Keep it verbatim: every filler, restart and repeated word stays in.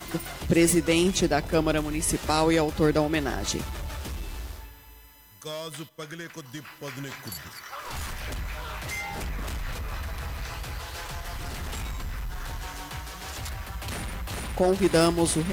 presidente da Câmara Municipal e autor da homenagem. Gazu pagile koddi padne koddi. Convidamos o